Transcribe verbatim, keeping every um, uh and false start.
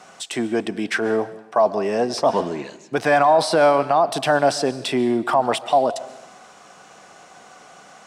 it's too good to be true. Probably is. Probably is. But then also not to turn us into commerce politics.